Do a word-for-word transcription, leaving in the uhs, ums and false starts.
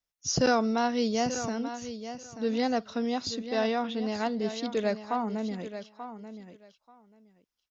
Sœur Marie-Hyacinthe devient la première supérieure générale des Filles de la Croix en Amérique.